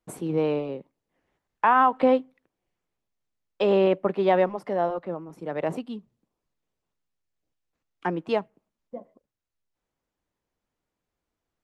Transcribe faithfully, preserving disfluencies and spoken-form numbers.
así de, ah, ok, eh, porque ya habíamos quedado que vamos a ir a ver a Siki, a mi tía.